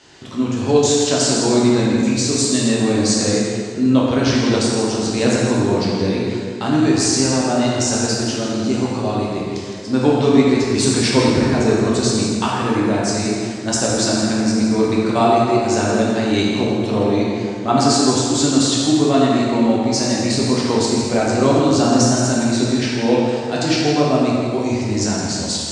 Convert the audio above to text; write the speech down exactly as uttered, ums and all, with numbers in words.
Tknúť hoc v čase vojny, tak výsostne nevojenskej, no pre život a spoločnosť viac ako dôležitej, a ňou je vzdelávanie a zabezpečovanie jeho kvality. Sme v období, keď vysoké školy prechádzajú procesmi akreditácií, nastavujú sa mechanizmy tvorby kvality a zároveň aj jej kontroly. Máme za sebou skúsenosť kúpovania diplomov, písania vysokoškolských prác rovno s zamestnancami vysokých škôl a tiež obavami o ich nezávislosť.